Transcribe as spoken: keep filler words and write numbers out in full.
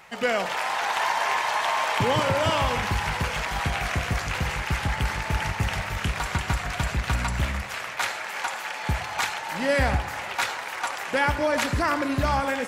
Bell. One love. Yeah. Bad Boys of Comedy, y'all.